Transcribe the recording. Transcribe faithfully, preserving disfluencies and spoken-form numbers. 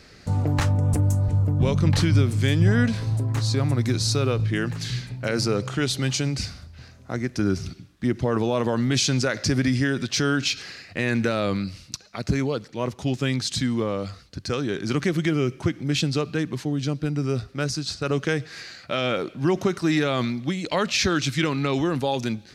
Welcome to the Vineyard. Let's see, I'm going to get set up here. As uh, Chris mentioned, I get to be a part of a lot of our missions activity here at the church. And um, I tell you what, a lot of cool things to uh, to tell you. Is it okay if we give a quick missions update before we jump into the message? Is that okay? Uh, real quickly, um, we our church, if you don't know, we're involved in